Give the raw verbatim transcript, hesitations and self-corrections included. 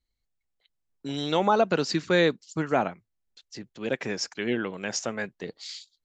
No mala, pero sí fue, fue rara, si tuviera que describirlo honestamente.